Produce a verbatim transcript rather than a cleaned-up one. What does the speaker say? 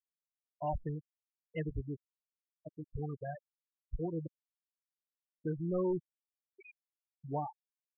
offense and the position. I think cornerback, quarterback. There's no why.